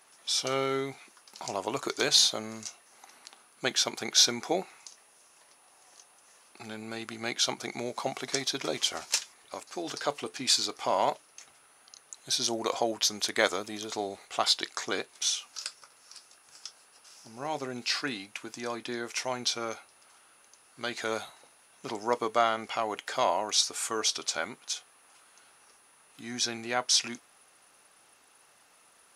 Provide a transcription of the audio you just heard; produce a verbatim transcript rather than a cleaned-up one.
So I'll have a look at this and make something simple, and then maybe make something more complicated later. I've pulled a couple of pieces apart. This is all that holds them together, these little plastic clips. I'm rather intrigued with the idea of trying to make a little rubber band powered car as the first attempt, using the absolute